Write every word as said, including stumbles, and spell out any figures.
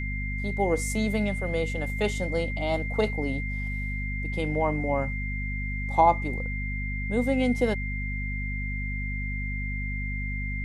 people receiving information efficiently and quickly became more and more popular. Moving into the